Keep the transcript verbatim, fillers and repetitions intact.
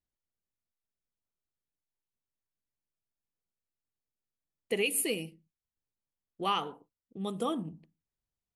Trece. ¡Wow! Un montón.